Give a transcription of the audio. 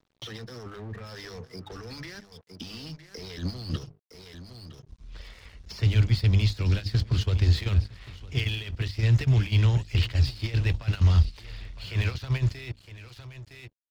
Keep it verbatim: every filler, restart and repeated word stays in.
oyentes de W Radio en Colombia y en el mundo, en el mundo. Señor viceministro, gracias por su atención. El presidente Molino, el canciller de Panamá, generosamente, generosamente